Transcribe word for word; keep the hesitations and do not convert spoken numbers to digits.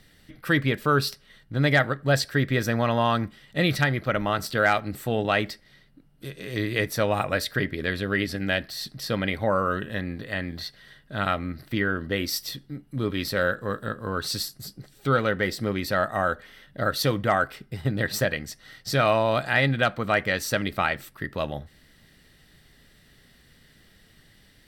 creepy at first, then they got less creepy as they went along. Anytime you put a monster out in full light, it's a lot less creepy. There's a reason that so many horror and and um, fear-based movies are or, or, or thriller-based movies are are are so dark in their settings. So I ended up with like a seventy-five creep level.